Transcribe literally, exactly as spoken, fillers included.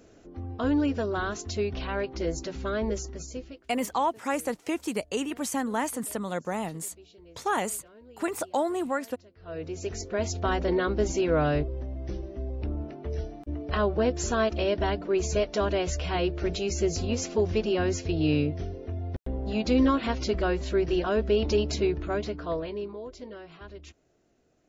Only the last two characters define the specific... And is all priced at fifty to eighty percent less than similar brands. Plus, Quince only works with... code is expressed by the number zero. Our website airbag reset dot S K produces useful videos for you. You do not have to go through the O B D two protocol anymore to know how to...